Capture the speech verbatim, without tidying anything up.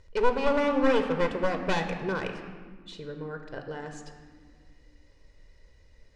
"It will be a long way for her to walk back at night," she remarked at last.